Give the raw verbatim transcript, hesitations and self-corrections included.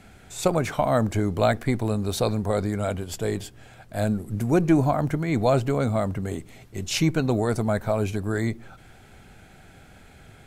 so much harm to black people in the southern part of the United States, and would do harm to me, was doing harm to me. It cheapened the worth of my college degree.